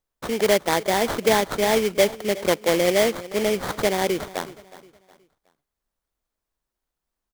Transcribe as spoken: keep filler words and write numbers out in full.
singurătatea și de aceea iubesc metropolele, spune scenarista.